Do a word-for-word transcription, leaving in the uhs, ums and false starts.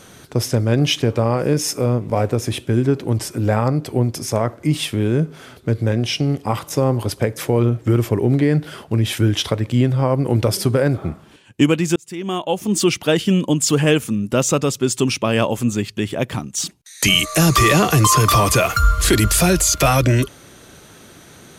dass der Mensch, der da ist, weiter sich bildet und lernt und sagt, ich will mit Menschen achtsam, respektvoll, würdevoll umgehen und ich will Strategien haben, um das zu beenden. Über dieses Thema offen zu sprechen und zu helfen, das hat das Bistum Speyer offensichtlich erkannt. Die R P R eins Reporter für die Pfalz, Baden